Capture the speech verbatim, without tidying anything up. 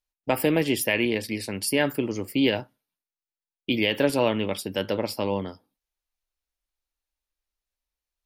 Va fer magisteri i es llicencià en filosofia i lletres a la Universitat de Barcelona.